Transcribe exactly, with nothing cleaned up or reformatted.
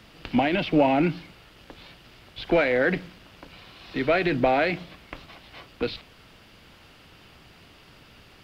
minus one squared divided by the